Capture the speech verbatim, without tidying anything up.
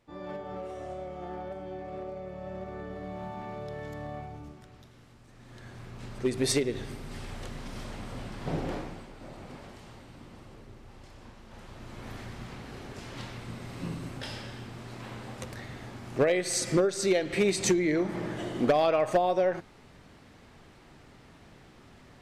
Please be seated. Grace, mercy, and peace to you, God our Father,